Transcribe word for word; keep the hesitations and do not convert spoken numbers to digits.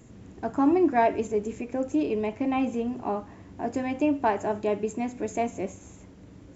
a common gripe is the difficulty in mechanising or automating parts of their business processes